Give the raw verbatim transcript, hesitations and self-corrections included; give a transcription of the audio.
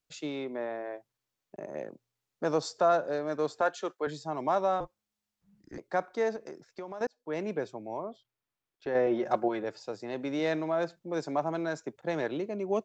με, ε, με, το στα, ε, με το stature που έχει σαν ομάδα. Κάποιες και ομάδες που δεν είπες όμως και απογοητεύσας είναι επειδή είναι ομάδες που δεν σε μάθαμε να είναι στη Premier League, είναι η Watford